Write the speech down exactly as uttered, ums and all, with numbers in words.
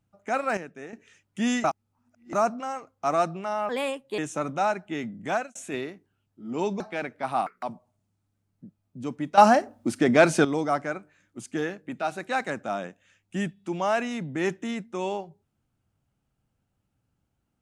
कर रहे थे कि आराधना आराधना के सरदार के घर से लोग कर कहा, अब जो पिता है उसके घर से लोग आकर उसके पिता से क्या कहता है कि तुम्हारी बेटी तो